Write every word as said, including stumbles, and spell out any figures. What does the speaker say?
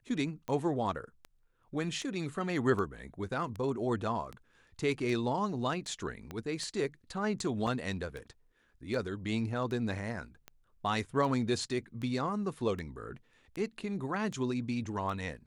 Shooting over water. When shooting from a riverbank without boat or dog, take a long light string with a stick tied to one end of it, the other being held in the hand. By throwing this stick beyond the floating bird, it can gradually be drawn in.